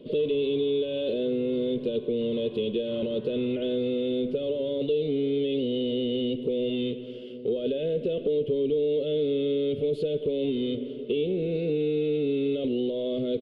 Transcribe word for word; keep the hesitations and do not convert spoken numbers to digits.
إلا أن تكون تجارة عن تراض منكم ولا تقتلوا أنفسكم إن الله